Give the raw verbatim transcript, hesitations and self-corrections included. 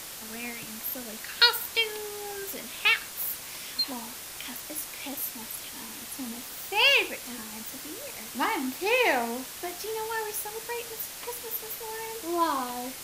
wearing silly costumes and hats. Well, because it's Christmas time. It's one of my favorite times of the year. Mine too. But do you know why we celebrate this Christmas, Miss Lauren? Why?